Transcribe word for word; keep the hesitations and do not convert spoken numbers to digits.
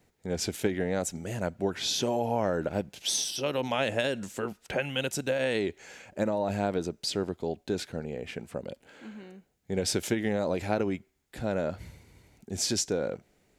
You know, so figuring out, so, man, I've worked so hard. I've stood on my head for ten minutes a day, and all I have is a cervical disc herniation from it. Mm-hmm. You know, so figuring out, like, how do we kind of, it's just a,